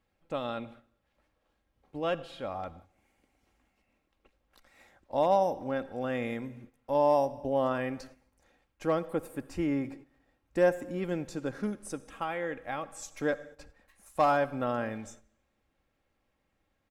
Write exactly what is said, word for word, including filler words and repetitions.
on bloodshot. All went lame, all blind, drunk with fatigue, death even to the hoots of tired, outstripped five nines.